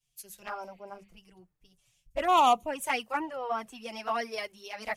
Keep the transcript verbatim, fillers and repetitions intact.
suonavano con altri gruppi. Però poi sai, quando ti viene voglia di avere a